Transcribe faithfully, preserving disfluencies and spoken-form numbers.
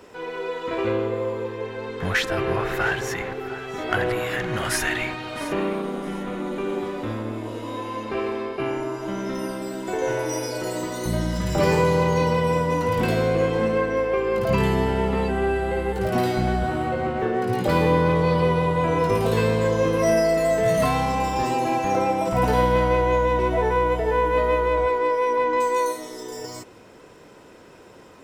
مجتبی فرزی، علی ناصری.